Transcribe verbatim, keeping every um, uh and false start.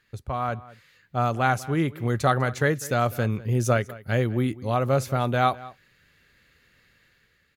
this pod uh, last week, and we were talking about trade stuff, and he's like, hey, we a lot of us found out